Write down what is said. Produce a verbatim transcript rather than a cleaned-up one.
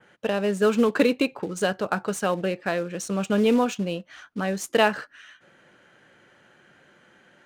Práve zložnú kritiku za to, ako sa obliekajú, že sú možno nemožní, majú strach.